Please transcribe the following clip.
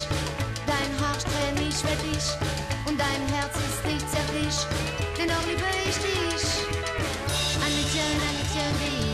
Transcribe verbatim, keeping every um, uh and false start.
Dein Haar strähnig werd ich und dein Herz ist nicht zärtlich, dennoch liebe ich dich. Ein Mädchen, ein Mädchen wie ich.